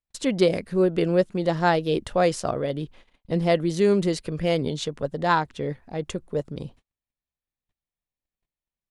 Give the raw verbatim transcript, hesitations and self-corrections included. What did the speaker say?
Mister Dick, who had been with me to Highgate twice already, and had resumed his companionship with the doctor, I took with me.